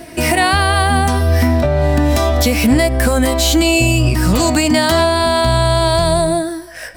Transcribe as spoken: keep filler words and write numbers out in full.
hrách, těch nekonečných hlubinách.